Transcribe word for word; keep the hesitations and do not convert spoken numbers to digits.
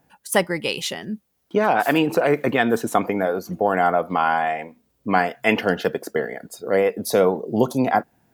segregation? Yeah, I mean, so I, again, this is something that was born out of my my internship experience, right? And so looking at